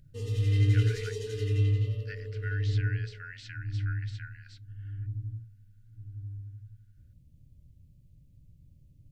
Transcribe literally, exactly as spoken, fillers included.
It's very serious, very serious, very serious.